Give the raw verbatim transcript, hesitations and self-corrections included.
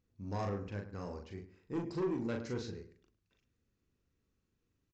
modern technology, including electricity.